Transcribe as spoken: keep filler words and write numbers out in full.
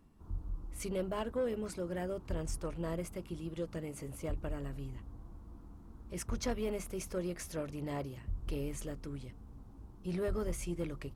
Sin embargo, hemos logrado trastornar este equilibrio tan esencial para la vida. Escucha bien esta historia extraordinaria, que es la tuya, y luego decide lo que